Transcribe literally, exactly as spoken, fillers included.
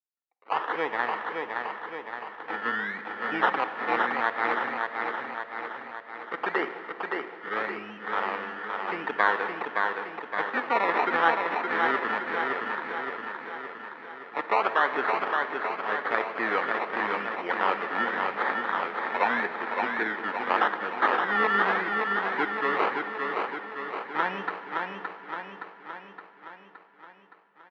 But today, but today, think about it, think about it, think about it. I thought I was gonna I thought about this, thought about this. I tried to, I tried to, um, see how to do, how to do, how to run this, how to do, how to do, how to do,